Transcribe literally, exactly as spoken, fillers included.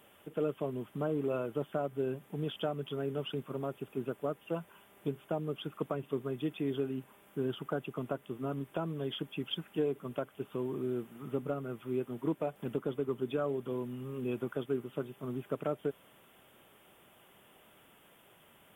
telefonów, maile, zasady umieszczamy, czy najnowsze informacje w tej zakładce, więc tam wszystko Państwo znajdziecie. Jeżeli szukacie kontaktu z nami, tam najszybciej wszystkie kontakty są zebrane w jedną grupę, do każdego wydziału, do, do każdego w zasadzie stanowiska pracy.